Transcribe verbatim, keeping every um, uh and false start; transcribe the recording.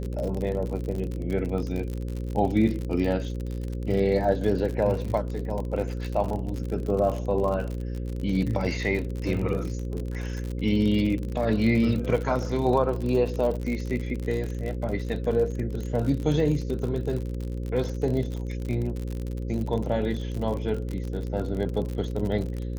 a Adriana vai ter que ver fazer, ouvir, aliás, é às vezes aquelas partes em que ela parece que está uma música toda a falar e pá, cheia de timbres. E pá, e, e por acaso eu agora vi esta artista e fiquei assim, pá, isto é, parece interessante. E depois é isto, eu também tenho, parece que tenho este gostinho de encontrar estes novos artistas, estás a ver, para depois também